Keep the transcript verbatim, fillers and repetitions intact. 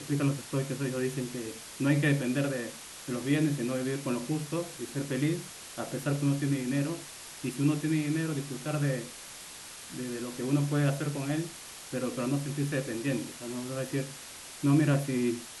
explican los estoicos, ellos dicen que no hay que depender de, de los bienes, sino vivir con lo justo y ser feliz, a pesar que uno tiene dinero. Y si uno tiene dinero, disfrutar de, de, de lo que uno puede hacer con él, pero, pero no sentirse dependiente. O sea, no va a decir, no, mira, si,